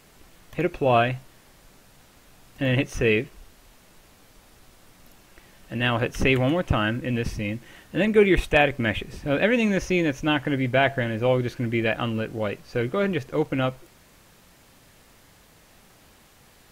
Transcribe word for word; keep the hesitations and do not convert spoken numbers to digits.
hit apply, and then hit save. And now I'll hit save one more time in this scene, and then go to your static meshes. So everything in this scene that's not going to be background is all just going to be that unlit white. So go ahead and just open up